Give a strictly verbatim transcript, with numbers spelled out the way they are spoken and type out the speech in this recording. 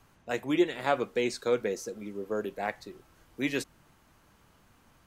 Like, we didn't have a base code base that we reverted back to. We just